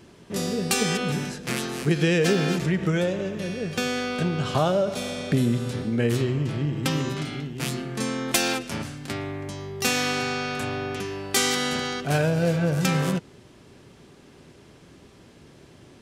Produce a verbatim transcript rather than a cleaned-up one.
With every breath and heartbeat made, and